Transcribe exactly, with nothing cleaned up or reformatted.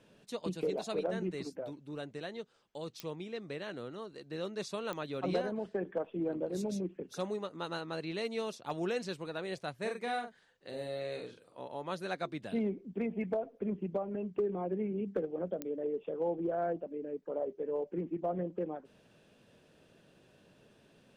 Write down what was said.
ochocientos habitantes du- durante el año, ocho mil en verano, ¿no? ¿De, de dónde son la mayoría? Andaremos cerca, sí, andaremos muy cerca. ¿Son muy ma- ma- madrileños, abulenses, porque también está cerca, eh, o, o más de la capital? Sí, principal, principalmente Madrid, pero bueno, también hay de Segovia y también hay por ahí, pero principalmente Madrid.